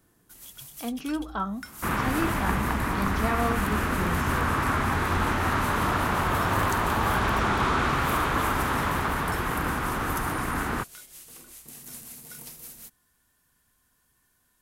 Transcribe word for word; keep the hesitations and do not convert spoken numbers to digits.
Andrew Ang, Kelly Tan, and Gerald Wilson.